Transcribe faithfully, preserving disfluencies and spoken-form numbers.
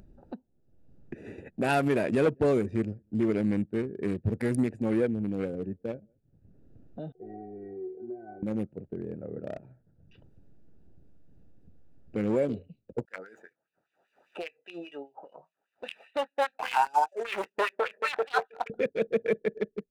Nada, mira, ya lo puedo decir libremente, eh, porque es mi exnovia, no mi novia de ahorita. Ah, Eh, nah, no me porté bien, la verdad. Pero bueno, qué, toca a veces. qué pirujo.